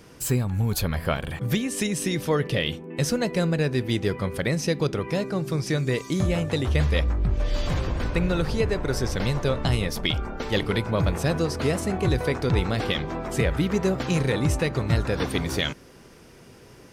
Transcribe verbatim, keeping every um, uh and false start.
sea mucho mejor. V C C cuatro K es una cámara de videoconferencia cuatro K con función de I A inteligente, tecnología de procesamiento I S P y algoritmos avanzados que hacen que el efecto de imagen sea vívido y realista con alta definición.